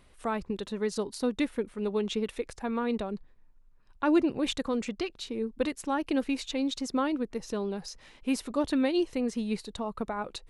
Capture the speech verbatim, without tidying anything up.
frightened at a result so different from the one she had fixed her mind on. "I wouldn't wish to contradict you, but it's like enough he's changed his mind with this illness. He's forgotten many things he used to talk about.